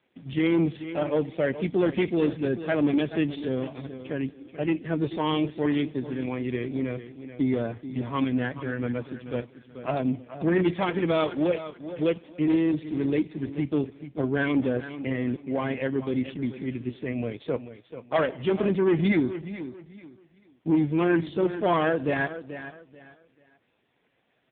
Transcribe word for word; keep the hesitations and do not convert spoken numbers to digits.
James, uh, oh, sorry, People Are People is the title of my message, so I'll try to, I didn't have the song for you because I didn't want you to, you know, be, uh, be humming that during my message, but um, we're going to be talking about what, what it is to relate to the people around us and why everybody should be treated the same way. So, all right, jumping into review. We've learned so far that